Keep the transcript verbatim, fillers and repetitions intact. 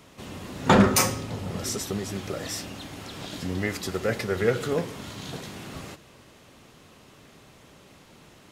The system is in place. And we move to the back of the vehicle.